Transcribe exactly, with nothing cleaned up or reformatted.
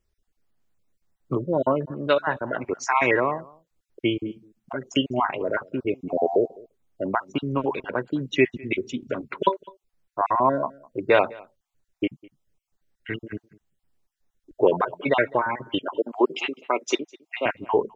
Đúng rồi, rõ ràng là bạn hiểu sai rồi đó. Thì bác sĩ ngoại và bác sĩ về mổ, còn bác sĩ nội là bác sĩ chuyên điều trị bằng thuốc. Đó, được chưa? Thì, của bác sĩ đa khoa thì nó có bốn chuyên khoa chính là nội,